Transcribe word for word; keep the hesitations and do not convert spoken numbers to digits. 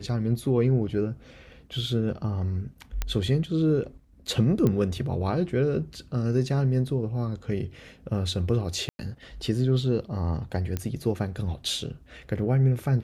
家里面做，因为我觉得就是嗯，首先就是成本问题吧，我还是觉得呃在家里面做的话可以呃省不少钱。其次就是啊、呃，感觉自己做饭更好吃，感觉外面的饭